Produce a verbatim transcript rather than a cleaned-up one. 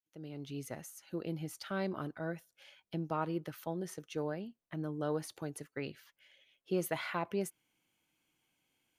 the man Jesus, who in his time on earth embodied the fullness of joy and the lowest points of grief. He is the happiest